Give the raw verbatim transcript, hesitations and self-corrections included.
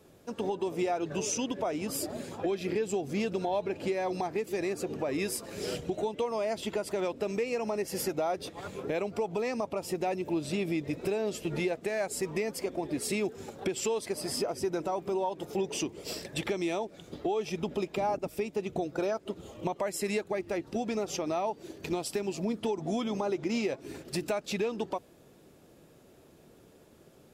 rodoviário do sul do país, hoje resolvido, uma obra que é uma referência para o país. O contorno oeste de Cascavel também era uma necessidade, era um problema para a cidade, inclusive de trânsito, de até acidentes que aconteciam, pessoas que se acidentavam pelo alto fluxo de caminhão. Hoje duplicada, feita de concreto, uma parceria com a Itaipu Binacional, que nós temos muito orgulho, uma alegria de estar tirando o papel